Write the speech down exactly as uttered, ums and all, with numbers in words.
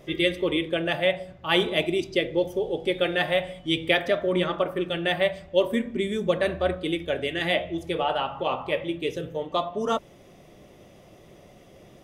Details को read करना है, आई एग्री इस चेकबॉक्स को ओके करना है, ये कैप्चा कोड यहाँ पर फिल करना है और फिर प्रीव्यू बटन पर क्लिक कर देना है। उसके बाद आपको आपके एप्लीकेशन फॉर्म का पूरा